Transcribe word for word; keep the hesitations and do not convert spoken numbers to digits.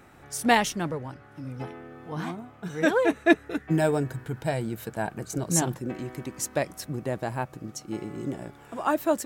Smash number one. And we were like, what? Really? No one could prepare you for that. It's not no. something that you could expect would ever happen to you, you know. I felt